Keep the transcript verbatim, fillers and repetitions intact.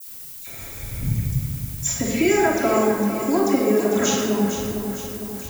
София Ротару. Вот и лето прошло.